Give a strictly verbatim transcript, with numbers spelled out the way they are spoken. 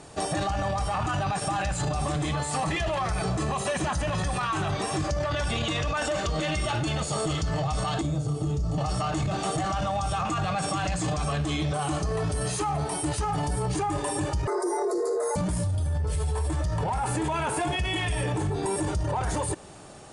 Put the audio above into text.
Ela não anda armada, mas parece uma bandida. Sorria, Luana, você está sendo filmada. Eu meu dinheiro, mas eu tô querendo a vida. Sou doido por rapariga, sou doido por rapariga. Ela não anda armada, mas parece uma bandida. Show, show, show. Bora sim, bora, seu menino. Bora, show.